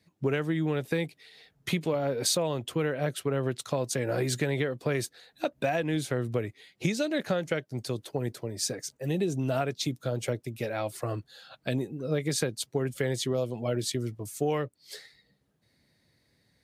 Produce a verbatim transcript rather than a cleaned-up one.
whatever you want to think. People I saw on Twitter, X, whatever it's called, saying, oh, he's going to get replaced. Not bad news for everybody. He's under contract until twenty twenty-six, and it is not a cheap contract to get out from. And like I said, supported fantasy relevant wide receivers before.